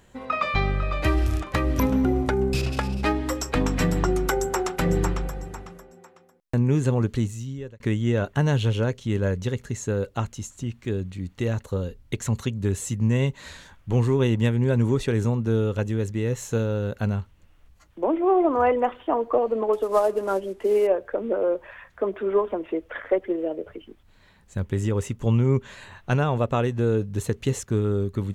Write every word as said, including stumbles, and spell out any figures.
Nous avons le plaisir d'accueillir Anna Jaja, qui est la directrice artistique du Théâtre Excentrique de Sydney. Bonjour et bienvenue à nouveau sur les ondes de Radio S B S, euh, Anna. Bonjour Jean-Noël, merci encore de me recevoir et de m'inviter. Comme, euh, comme toujours, ça me fait très plaisir d'être ici. C'est un plaisir aussi pour nous. Anna, on va parler de, de cette pièce que, que vous